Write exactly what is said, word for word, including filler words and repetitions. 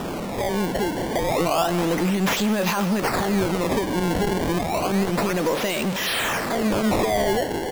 on the grand scheme of how it's kind of an unobtainable thing.